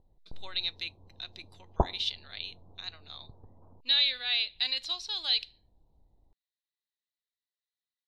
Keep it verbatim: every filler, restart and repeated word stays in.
supporting a big a big corporation, right? I don't know. No, you're right. And it's also like